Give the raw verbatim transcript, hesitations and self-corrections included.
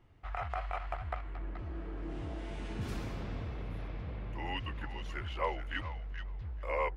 Tudo que você já ouviu